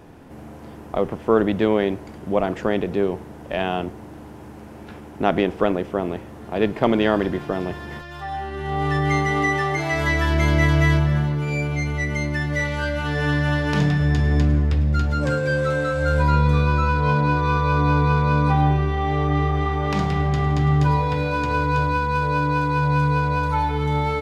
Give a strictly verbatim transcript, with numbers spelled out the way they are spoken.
I would prefer to be doing what I'm trained to do and not being friendly friendly. I didn't come in the Army to be friendly.